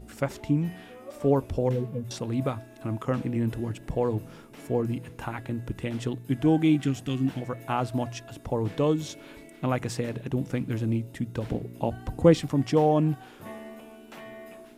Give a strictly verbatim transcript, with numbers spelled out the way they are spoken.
fifteen for Porro and Saliba, and I'm currently leaning towards Porro for the attacking potential. Udogie just doesn't offer as much as Porro does, and like I said, I don't think there's a need to double up. Question from John: